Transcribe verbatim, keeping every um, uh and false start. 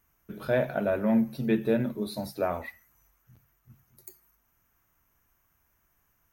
De près à la langue tibétaine au sens large.